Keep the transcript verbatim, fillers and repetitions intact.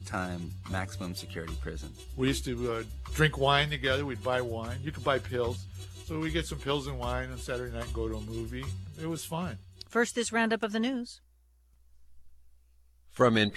time maximum security prison. We used to uh, drink wine together. We'd buy wine. You could buy pills. So we get some pills and wine on Saturday night and go to a movie. It was fun. First, this roundup of the news. From N P R.